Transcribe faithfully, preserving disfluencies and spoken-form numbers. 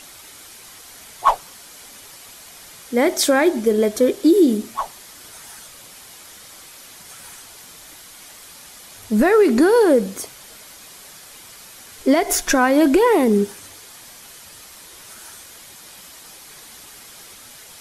Let's write the letter E. Very good. Let's try again.